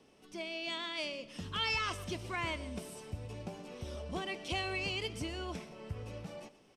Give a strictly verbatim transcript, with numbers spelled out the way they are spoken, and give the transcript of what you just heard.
I, I ask your friends what are carried to do.